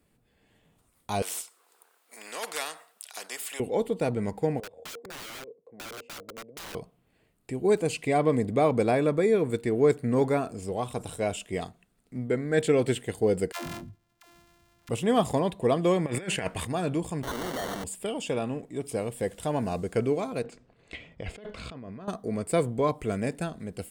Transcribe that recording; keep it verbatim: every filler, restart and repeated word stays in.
אז נוגה, עדיף לראות אותה במקום רחוק כמו במדבר. תראו את השקיעה במדבר בלילה בהיר ותראו את נוגה זורחת אחרי השקיעה. באמת שלא תשכחו את זה. בשנים האחרונות כולם מדברים על זה שהפחמן הדו-חמצני באטמוספירה שלנו יוצר אפקט חממה בכדור הארץ. אפקט חממה הוא מצב בו הפלנטה מתפקדת